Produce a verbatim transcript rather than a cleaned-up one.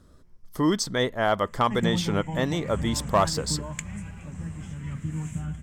Foods may have a combination of any of these processes.